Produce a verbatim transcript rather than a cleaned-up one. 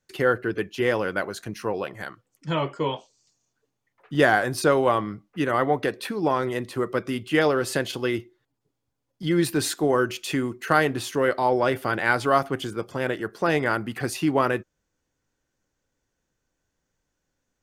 character, the jailer, that was controlling him. Oh, cool. Yeah, and so, um, you know, I won't get too long into it, but the jailer essentially used the Scourge to try and destroy all life on Azeroth, which is the planet you're playing on, because he wanted